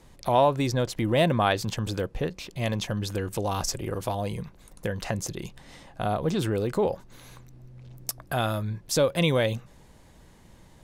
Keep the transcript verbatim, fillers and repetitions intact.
all of these notes be randomized in terms of their pitch and in terms of their velocity or volume, their intensity, uh, which is really cool. Um, so anyway,